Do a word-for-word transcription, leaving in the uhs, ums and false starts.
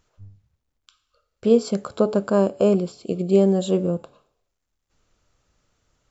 песня кто такая элис и где она живет